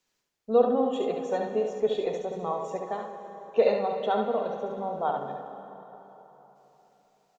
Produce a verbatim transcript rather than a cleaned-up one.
Nur nun ŝi eksentis, ke ŝi estas malseka, ke en la ĉambro estas malvarme.